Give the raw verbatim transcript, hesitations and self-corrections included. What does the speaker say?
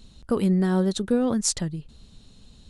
Go in now, little girl, and study.